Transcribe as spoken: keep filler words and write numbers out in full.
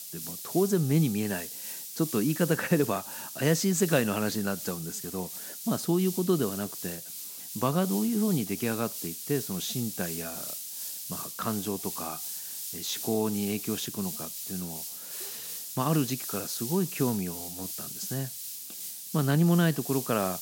で、まあ、当然目に見えない、ちょっと言い方変えれば怪しい世界の話になっちゃうんですけど、まあそういうことではなくて、場がどういうふうに出来上がっていって、その身体や、まあ、感情とか思考に影響していくのかっていうのを、まあ、ある時期からすごい興味を持ったんですね。まあ、何もないところから